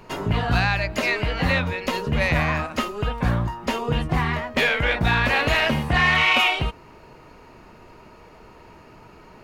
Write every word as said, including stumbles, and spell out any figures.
Nobody can live in despair.